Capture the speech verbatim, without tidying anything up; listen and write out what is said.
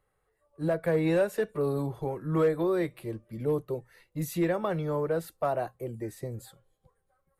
La caída se produjo luego de que el piloto hiciera maniobras para el descenso.